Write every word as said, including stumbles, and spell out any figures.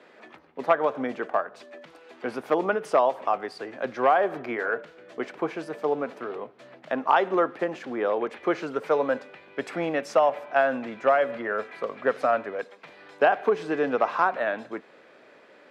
We'll talk about the major parts. There's the filament itself, obviously, a drive gear, which pushes the filament through, an idler pinch wheel, which pushes the filament between itself and the drive gear, so it grips onto it. That pushes it into the hot end, which